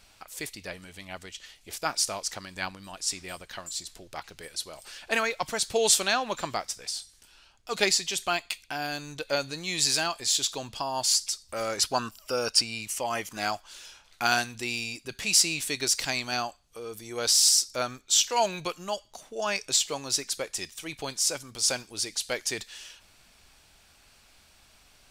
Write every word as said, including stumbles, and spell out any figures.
fifty day moving average. If that starts coming down, we might see the other currencies pull back a bit as well. Anyway, I'll press pause for now and we'll come back to this. Okay, so just back, and uh, the news is out. It's just gone past, uh, it's one thirty-five now, and the, the P C E figures came out of the U S um, strong, but not quite as strong as expected. three point seven percent was expected.